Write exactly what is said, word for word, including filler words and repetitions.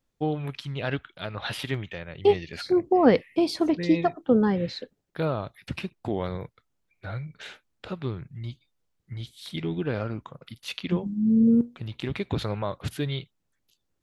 横向きに歩く、あの、走るみたいなイメーえ、ジですかね。すごい。え、それ聞いたそれことないです。が、えっと、結構あの、なん、多分に、にキロぐらいあるかな。いちキうーロん。かにキロ結構そのまあ普通に